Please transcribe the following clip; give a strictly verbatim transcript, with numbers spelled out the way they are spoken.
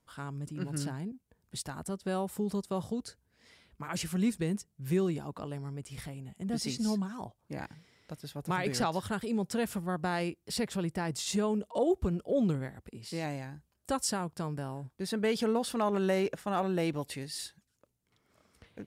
gaan met iemand mm-hmm. zijn. Bestaat dat wel? Voelt dat wel goed? Maar als je verliefd bent, wil je ook alleen maar met diegene. En dat Precies. is normaal. Ja, dat is wat er Maar gebeurt. Ik zou wel graag iemand treffen waarbij seksualiteit zo'n open onderwerp is. Ja, ja. Dat zou ik dan wel. Dus een beetje los van alle, le- van alle labeltjes.